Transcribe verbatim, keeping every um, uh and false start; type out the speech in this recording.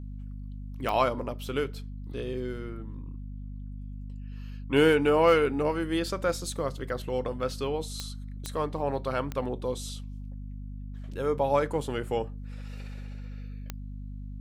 Ja, ja men absolut. Det är ju... Nu, nu, har, nu har vi visat S S K att vi kan slå dem. Västerås ska inte ha något att hämta mot oss. Det är väl bara A I K som vi får.